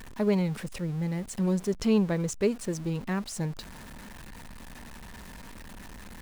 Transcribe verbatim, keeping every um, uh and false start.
I went in for three minutes and was detained by Miss Bates as being absent.